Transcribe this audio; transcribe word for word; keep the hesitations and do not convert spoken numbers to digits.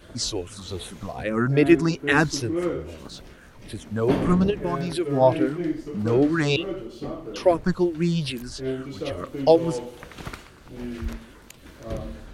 sources of supply are admittedly absent from Mars, which has no permanent bodies of water, no rain, tropical regions which are almost